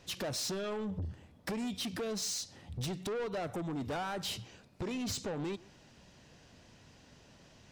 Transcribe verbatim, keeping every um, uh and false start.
criticação, críticas de toda a comunidade, principalmente